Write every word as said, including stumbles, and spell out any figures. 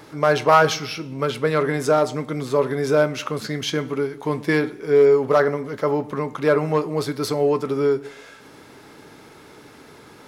mais baixos, mas bem organizados, nunca nos organizamos, conseguimos sempre conter. O Braga não, acabou por não criar uma, uma situação ou outra de,